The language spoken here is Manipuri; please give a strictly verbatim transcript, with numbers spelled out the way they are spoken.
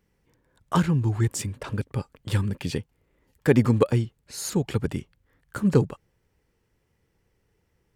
ꯑꯔꯨꯝꯕ ꯋꯦꯠꯁꯤꯡ ꯊꯥꯡꯒꯠꯄ ꯌꯥꯝꯅ ꯀꯤꯖꯩ꯫ ꯀꯔꯤꯒꯨꯝꯕ ꯑꯩ ꯁꯣꯛꯂꯕꯗꯤ ꯀꯝꯗꯧꯕ?